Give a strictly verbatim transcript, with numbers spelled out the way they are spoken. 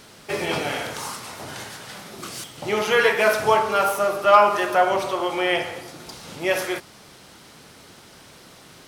Неужели Господь нас создал для того, чтобы мы несколько